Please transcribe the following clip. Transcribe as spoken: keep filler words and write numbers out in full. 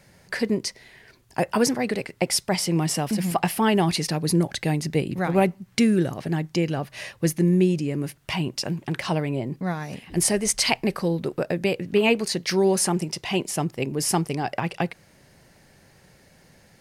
couldn't, I, I wasn't very good at expressing myself. So mm-hmm. a fine artist I was not going to be. Right. But what I do love, and I did love, was the medium of paint and, and colouring in. Right. And so this technical, being able to draw something, to paint something, was something I... I, I